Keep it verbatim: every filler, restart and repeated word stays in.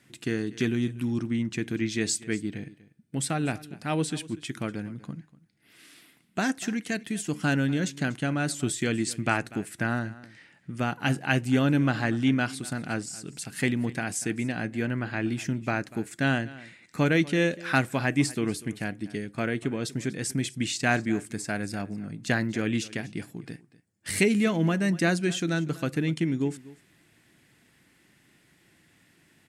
که جلوی دوربین چطوری جست بگیره. مسلط بود، حواسش بود چی کار داره میکنه. بعد شروع کرد توی سخنرانیاش کم کم از سوسیالیسم بد گفتن و از ادیان محلی، مخصوصا از خیلی متعصبین ادیان محلیشون بد گفتن، کارهایی که حرف و حدیث درست میکرد دیگه، کارهایی که باعث میشد اسمش بیشتر بیفته سر زبونای، جنجالیش کرد یه خورده. خیلی‌ها اومدن جذبش شدن به خاطر اینکه میگفت